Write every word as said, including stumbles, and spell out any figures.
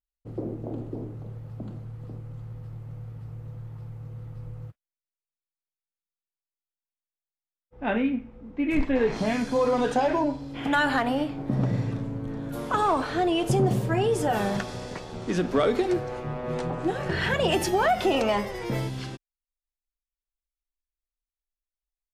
Honey, did you see the camcorder on the table? No, honey. Oh, honey, it's in the freezer. Is it broken? No, honey, it's working.